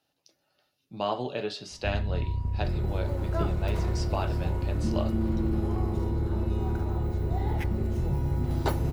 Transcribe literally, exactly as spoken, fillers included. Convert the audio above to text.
Marvel editor Stan Lee had him work with the Amazing Spider-Man penciler.